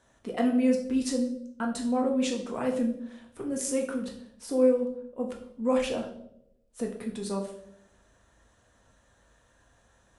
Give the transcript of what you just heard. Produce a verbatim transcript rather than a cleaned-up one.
The enemy is beaten, and tomorrow we shall drive him from the sacred soil of Russia, said Kutuzov.